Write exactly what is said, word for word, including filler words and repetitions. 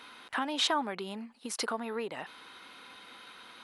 Connie Shelmerdine used to call me Rita.